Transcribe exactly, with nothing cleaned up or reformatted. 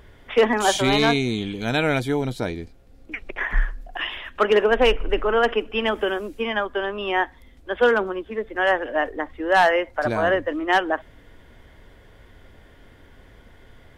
Más sí, o menos. Ganaron en la Ciudad de Buenos Aires. Porque lo que pasa es que de Córdoba es que tiene autonomía, tienen autonomía, no solo los municipios, sino las, las, las ciudades, para claro. poder determinar las